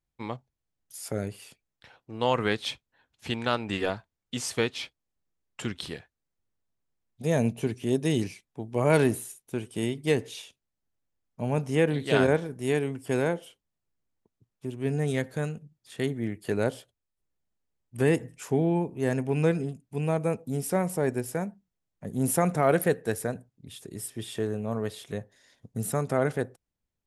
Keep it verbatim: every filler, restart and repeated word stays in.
Tamam. Say. Norveç, Finlandiya, İsveç, Türkiye. Yani Türkiye değil. Bu bariz. Türkiye'yi geç. Ama diğer Yani ülkeler, diğer ülkeler birbirine yakın şey bir ülkeler. Ve çoğu yani bunların bunlardan insan say desen, yani insan tarif et desen işte İsviçreli, Norveçli insan tarif et.